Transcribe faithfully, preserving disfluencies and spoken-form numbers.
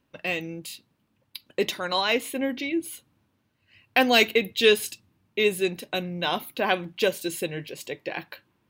and eternalize synergies. And, like, it just isn't enough to have just a synergistic deck.